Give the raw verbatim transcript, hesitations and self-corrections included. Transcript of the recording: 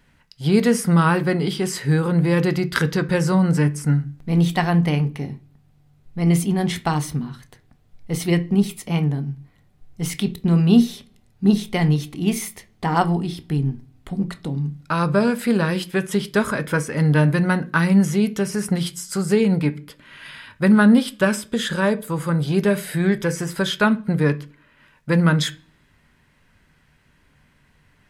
Jedes Mal, wenn ich es hören werde, die dritte Person setzen. Wenn ich daran denke, wenn es Ihnen Spaß macht. Es wird nichts ändern. Es gibt nur mich, mich, der nicht ist, da, wo ich bin. Punktum. Aber vielleicht wird sich doch etwas ändern, wenn man einsieht, dass es nichts zu sehen gibt. Wenn man nicht das beschreibt, wovon jeder fühlt, dass es verstanden wird. Wenn man